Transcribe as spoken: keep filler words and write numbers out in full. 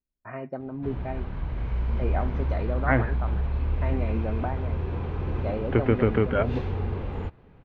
hai trăm năm mươi cây thì ông sẽ chạy đâu đó khoảng tầm hai ngày gần ba ngày chạy ở từ từ từ từ từ